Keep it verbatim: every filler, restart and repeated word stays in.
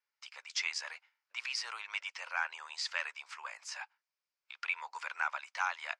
tattica di Cesare, divisero il Mediterraneo in sfere di influenza. Il primo governava l'Italia